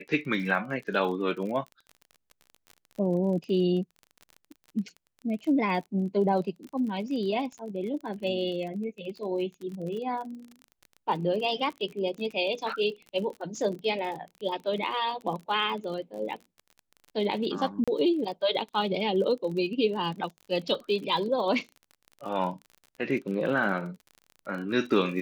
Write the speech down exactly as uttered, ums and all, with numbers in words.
thích mình lắm ngay từ đầu rồi, đúng không? Ồ, thì nói chung là, ừm, từ đầu thì cũng không nói gì ấy, sau đến lúc mà Ừm. về, ờ, như thế rồi thì mới, ờm, phản đối gay gắt, kịch liệt như thế, trong khi cái vụ cắm sừng kia là là tôi đã bỏ qua rồi, tôi đã tôi đã bị dắt Ờ. mũi, là tôi đã coi đấy là lỗi của mình khi mà đọc, ờ, trộm tin nhắn rồi. Ờ, thế thì có nghĩa là, ờ, như tường thì